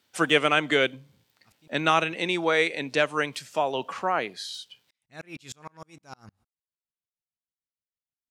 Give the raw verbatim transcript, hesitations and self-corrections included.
forgiven, I'm good, and not in any way endeavoring to follow Christ. Henry, ci sono novità.